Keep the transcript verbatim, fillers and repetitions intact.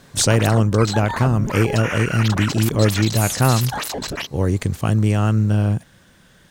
Site alan berg dot com, A L A N B E R G dot com, or you can find me on uh,